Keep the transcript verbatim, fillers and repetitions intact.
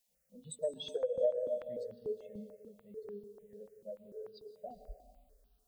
And just want to show that presentation that they do here, that we